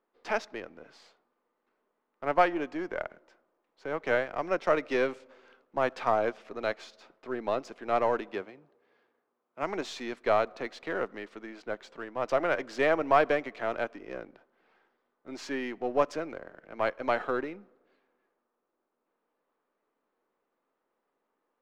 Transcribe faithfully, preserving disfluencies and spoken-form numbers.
test me in this. And I invite you to do that. Say, okay, I'm going to try to give my tithe for the next three months if you're not already giving. And I'm going to see if God takes care of me for these next three months. I'm going to examine my bank account at the end and see, well, what's in there? Am I am I hurting?